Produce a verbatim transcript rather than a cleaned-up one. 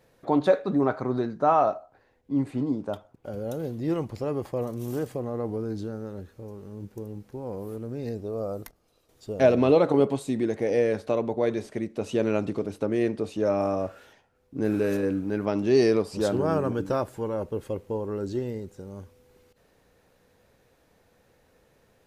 Concetto di una crudeltà infinita. Eh, veramente, Dio non potrebbe fare, non deve fare una roba del genere, cavolo, non può, non può, veramente, guarda. Cioè, Eh, ma allora com'è possibile che eh, sta roba qua è descritta sia nell'Antico Testamento, sia nel, nel Vangelo, ma sia secondo me è una nel... metafora per far paura alla gente, no?